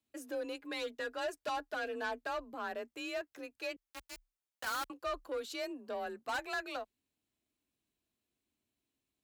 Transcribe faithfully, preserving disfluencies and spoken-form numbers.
M S धोनीक मेळटकच तो तरणाटो भारतीय क्रिकेट सामको खोशयेन धोलपाक लागलो.